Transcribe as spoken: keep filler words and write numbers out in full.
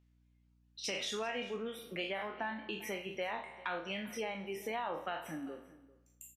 Sexuari buruz gehiagotan hitz egiteak audientzia indizea aupatzen du.